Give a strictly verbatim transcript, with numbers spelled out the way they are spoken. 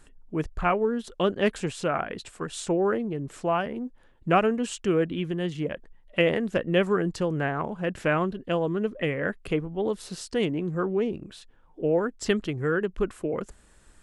with powers unexercised for soaring and flying, not understood even as yet, and that never until now had found an element of air capable of sustaining her wings, or tempting her to put forth